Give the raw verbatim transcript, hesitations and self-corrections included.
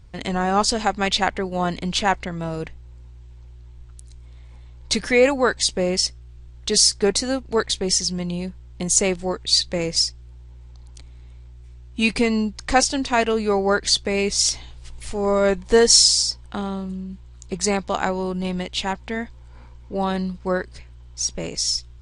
and I also have my chapter one in chapter mode. To create a workspace, just go to the Workspaces menu and save workspace. You can custom title your workspace. For this um, example, I will name it chapter one workspace.